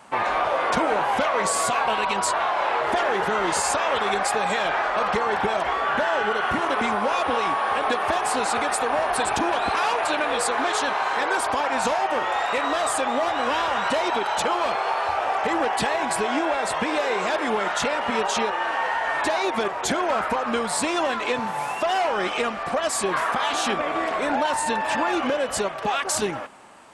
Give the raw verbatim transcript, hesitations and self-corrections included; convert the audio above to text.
Two are very solid against, very, very solid against the head of Gary Bell. Bell would appear to be wobbly and defenseless against the ropes as Tua pounds him into submission, and this fight is over in less than one round. David Tua, he retains the U S B A Heavyweight Championship. David Tua from New Zealand in very impressive fashion in less than three minutes of boxing.